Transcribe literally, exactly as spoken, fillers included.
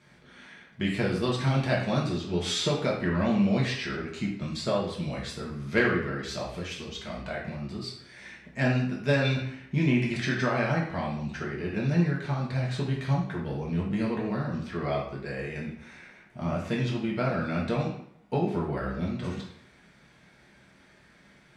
because those contact lenses will soak up your own moisture to keep themselves moist. They're very, very selfish, those contact lenses. And then you need to get your dry eye problem treated, and then your contacts will be comfortable and you'll be able to wear them throughout the day, and uh, things will be better. Now, don't overwear them. Don't